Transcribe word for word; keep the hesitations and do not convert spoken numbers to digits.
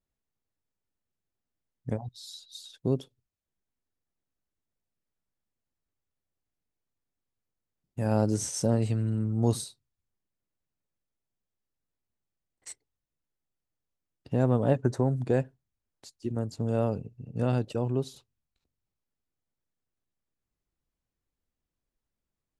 Ja, das ist gut. Ja, das ist eigentlich ein Muss. Ja, beim Eiffelturm, gell? Die meinst du, ja, ja, hätte ich auch Lust.